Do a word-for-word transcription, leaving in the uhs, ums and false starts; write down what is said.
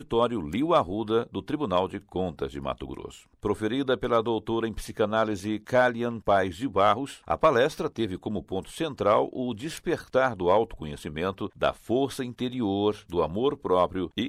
Auditório Liu Arruda, do Tribunal de Contas de Mato Grosso. Proferida pela doutora em psicanálise Kalian Paes de Barros, a palestra teve como ponto central o despertar do autoconhecimento, da força interior, do amor próprio e